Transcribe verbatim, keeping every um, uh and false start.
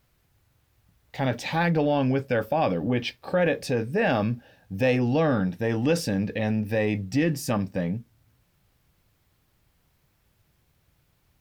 kind of tagged along with their father, which, credit to them, they learned, they listened, and they did something